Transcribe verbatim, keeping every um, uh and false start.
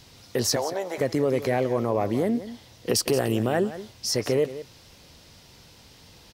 El segundo indicativo de que algo no va bien es que el animal se quede